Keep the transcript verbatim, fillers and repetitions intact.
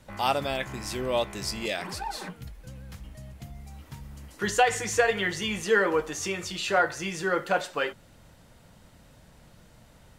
automatically zero out the Z-axis. Precisely setting your Z zero with the C N C Shark Z zero touch plate